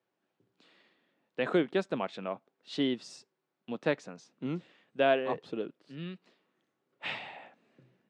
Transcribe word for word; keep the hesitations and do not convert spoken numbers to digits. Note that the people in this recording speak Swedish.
Den sjukaste matchen då, Chiefs mot Texans. Mm. Där, absolut. Mm,